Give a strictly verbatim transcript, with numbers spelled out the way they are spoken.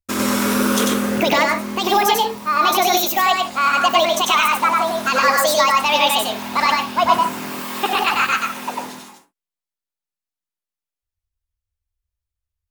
Quick guys, thank you for watching. Uh, make sure you subscribe. Uh, definitely check out Aspas Valley, and I will see you guys very, very soon. Bye bye. Wait, wait, wait.